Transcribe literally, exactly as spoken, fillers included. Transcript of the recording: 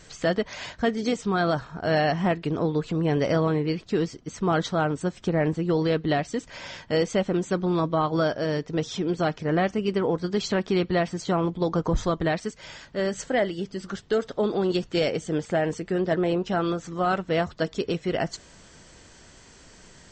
pislədir. Xədicə İsmayıla ə, hər gün olduğu kimi yenə də elan edirik ki, öz ismarışlarınızı, fikirlərinizi yollaya bilərsiniz. Ə, səhifəmizdə bununla bağlı ə, demək müzakirələr də gedir. Orada da iştirak edə bilərsiniz, canlı bloqa qoşula bilərsiniz. Ə, sıfır əlli yeddi yüz qırx dörd on on yeddiyə S M S-lərinizi göndərmək imkanınız var və yaxud da ki efir